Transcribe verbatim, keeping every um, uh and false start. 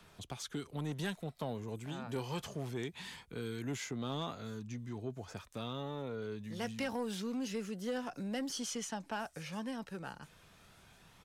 Parce qu'on est bien content aujourd'hui ah. de retrouver euh, le chemin euh, du bureau pour certains. Euh, du... L'apéro Zoom, je vais vous dire, même si c'est sympa, j'en ai un peu marre.